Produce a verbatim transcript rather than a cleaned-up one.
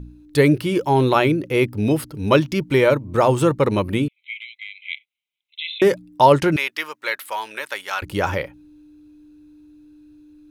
टेंकी online एक मुफ्त multiplayer browser पर मबनी वीडियो गेम है जिसे अल्टरनेटिव प्लेटफ़ॉर्म ने तैयार किया है।